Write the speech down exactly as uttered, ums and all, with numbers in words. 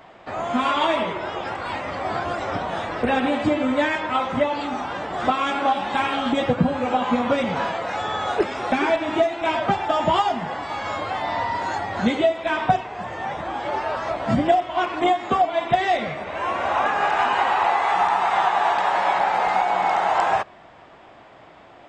Hai Bây giờ chia đủ nhát ở khiêm bàn bọc càng biệt thực hùng là bọc khiêm bình cái đi dây cà bích đỏ bóng đi dây cà bích nhôm ọt miệng tổ hay thế